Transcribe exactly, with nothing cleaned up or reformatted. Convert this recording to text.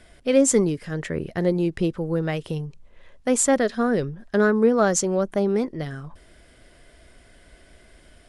It is a new country and a new people we're making. They said at home, and I'm realizing what they meant now.